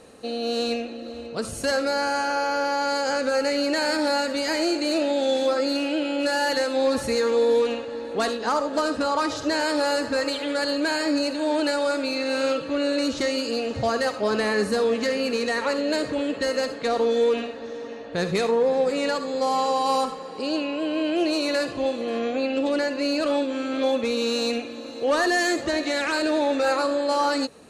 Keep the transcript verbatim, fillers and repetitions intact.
والسماء بنيناها بأيد وإنا لموسعون والأرض فرشناها فنعم الماهدون ومن كل شيء خلقنا زوجين لعلكم تذكرون ففروا إلى الله إني لكم منه نذير مبين ولا تجعلوا مع الله